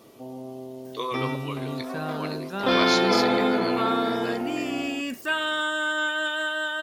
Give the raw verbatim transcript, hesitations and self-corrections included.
Todos los pueblos que componen esta valle se llaman Manizales.